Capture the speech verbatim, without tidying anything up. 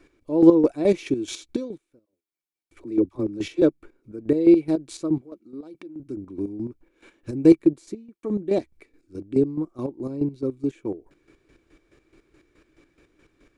Although ashes still fell upon the ship, the day had somewhat lightened the gloom, and they could see from deck the dim outlines of the shore.